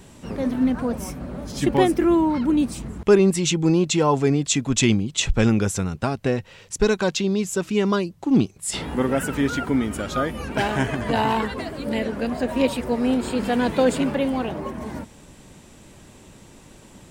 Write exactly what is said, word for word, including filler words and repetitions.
Pentru nepoți și, și pentru bunici. Părinții și bunicii au venit și cu cei mici, pe lângă sănătate. Speră ca cei mici să fie mai cuminți. Vă rugați să fie și cuminți, așa-i? Da, da, ne rugăm să fie și cuminți și sănătoși în primul rând.